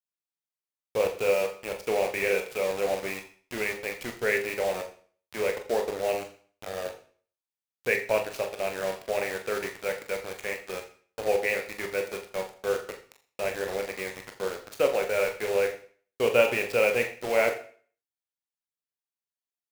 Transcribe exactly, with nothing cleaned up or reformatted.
but uh, you know, still want to be in it. So they don't want to be doing anything too crazy. You don't want to do like a fourth and one or fake punt or something on your own twenty or thirty, because that could definitely change the, the whole game if you do miss it, don't convert, but now you're going to win the game if you convert it. For stuff like that, I feel like. So with that being said, I think the way I